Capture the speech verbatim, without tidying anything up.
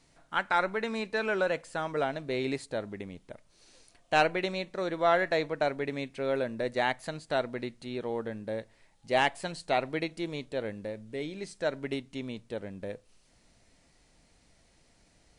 ആ ടർബിഡിമീറ്ററിലുള്ള ഒരു എക്സാമ്പിളാണ് ബെയിലിസ് ടർബിഡിമീറ്റർ. ടർബിഡിമീറ്റർ ഒരുപാട് ടൈപ്പ് ടർബിഡിമീറ്ററുകൾ ഉണ്ട്. ജാക്സൺസ് ടർബിഡിറ്റി റോഡ് ഉണ്ട്, ജാക്സൺസ് ടർബിഡിറ്റി മീറ്റർ ഉണ്ട്, ബെയിലിസ് ടർബിഡിറ്റി മീറ്റർ ഉണ്ട്.